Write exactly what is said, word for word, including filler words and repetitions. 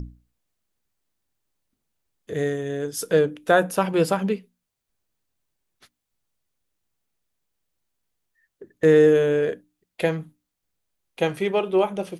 آه، س- آه، بتاعت صاحبي يا صاحبي. آه، كان كان في برضو واحدة في